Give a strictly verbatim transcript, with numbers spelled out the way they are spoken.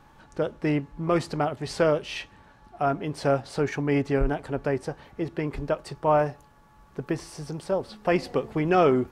that the most amount of research um, into social media and that kind of data is being conducted by the businesses themselves. Facebook, we know